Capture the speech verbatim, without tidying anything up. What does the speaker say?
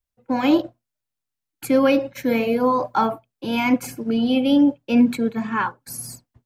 point to a trail of ants leading into the house.